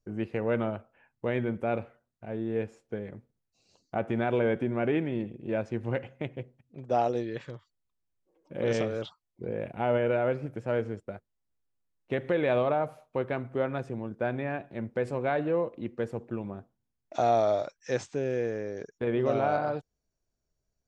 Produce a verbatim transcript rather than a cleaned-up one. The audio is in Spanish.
Pues dije, bueno, voy a intentar ahí este atinarle de Tin Marín y, y así fue. Dale, viejo. Pues a ver. Este, a ver, a ver si te sabes esta. ¿Qué peleadora fue campeona simultánea en peso gallo y peso pluma? Ah, este, Te digo la, las